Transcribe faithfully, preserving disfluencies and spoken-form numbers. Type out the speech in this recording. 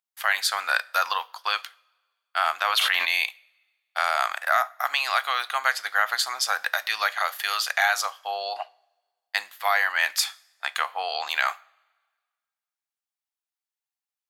fighting someone, that, that little clip, um, that was pretty neat. Um, I, I mean, like I was going back to the graphics on this, I, I do like how it feels as a whole environment, like a whole, you know,